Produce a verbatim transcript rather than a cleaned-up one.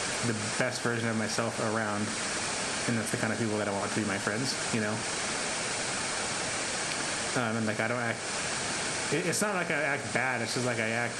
the best version of myself around, and that's the kind of people that I want to be my friends, you know. Um, and like I don't act. It, it's not like I act bad. It's just like I act